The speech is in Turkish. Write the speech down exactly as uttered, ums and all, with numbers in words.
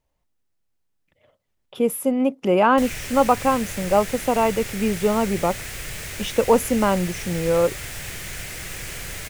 Kesinlikle. Yani şuna bakar mısın? Galatasaray'daki vizyona bir bak. İşte Osimhen düşünüyor.